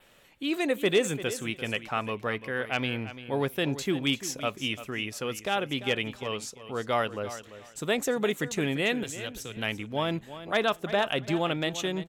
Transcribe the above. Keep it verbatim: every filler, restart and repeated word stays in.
Even if Even it isn't if it this isn't weekend this at Combo Breaker, Breaker, I mean, I mean we're within, we're within two weeks of E three, so it's got to be getting close regardless. regardless. So thanks everybody for tuning in. This is episode ninety-one. Right off the bat, I do want to mention